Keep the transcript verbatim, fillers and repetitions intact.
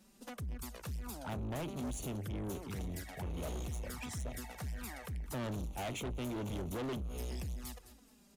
I might use him here in one of the other ones, though, just saying. Um, I actually think it would be a really